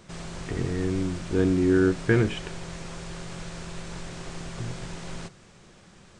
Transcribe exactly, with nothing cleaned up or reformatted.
and then you're finished.